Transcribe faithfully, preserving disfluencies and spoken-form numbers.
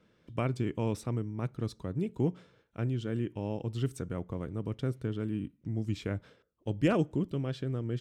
bardziej o samym makroskładniku, aniżeli o odżywce białkowej. No bo często jeżeli mówi się o białku, to ma się na myśli